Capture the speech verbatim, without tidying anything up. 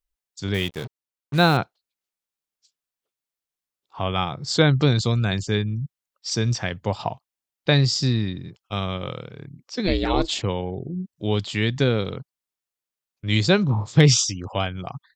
之类的。那好啦，虽然不能说男生身材不好，但是呃，这个要求我觉得女生不会喜欢啦。